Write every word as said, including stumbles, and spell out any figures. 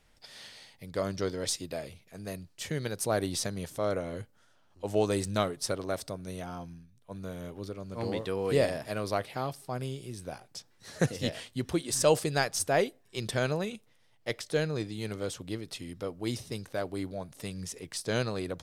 and go enjoy the rest of your day. And then two minutes later, you send me a photo of all these notes that are left on the um on the was it on the on door? On my door, yeah. yeah. And it was like, how funny is that? Yeah. you, you put yourself in that state internally. Externally, the universe will give it to you, but we think that we want things externally to